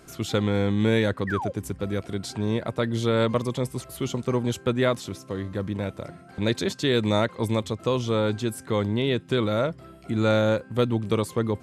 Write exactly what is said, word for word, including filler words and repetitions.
słyszymy my jako dietetycy pediatryczni, a także bardzo często słyszą to również pediatrzy w swoich gabinetach. Najczęściej jednak oznacza to, że dziecko nie je tyle, ile według dorosłego